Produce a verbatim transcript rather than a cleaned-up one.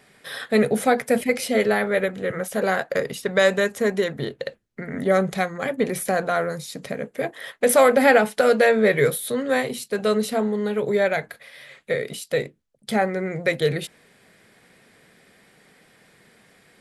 Hani ufak tefek şeyler verebilir. Mesela e, işte B D T diye bir e, yöntem var. Bilişsel davranışçı terapi. Mesela orada her hafta ödev veriyorsun ve işte danışan bunlara uyarak e, işte kendini de geliştiriyor.